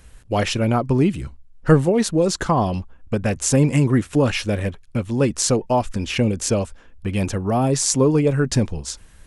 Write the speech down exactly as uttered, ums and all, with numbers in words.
Why should I not believe you?" Her voice was calm, but that same angry flush that had of late so often shown itself began to rise slowly at her temples.